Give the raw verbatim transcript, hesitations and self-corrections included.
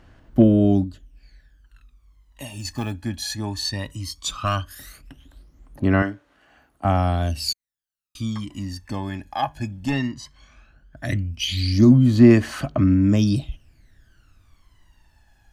Borg. He's got a good skill set. He's tough. You know? Uh, he is going up against uh, Joseph May.